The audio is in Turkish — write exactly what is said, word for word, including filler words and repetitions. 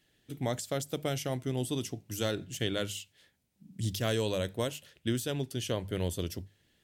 Max Verstappen şampiyon olsa da çok güzel şeyler hikaye olarak var. Lewis Hamilton şampiyon olsa da çok